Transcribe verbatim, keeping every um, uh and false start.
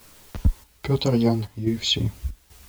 Петр Ян, ю эф си.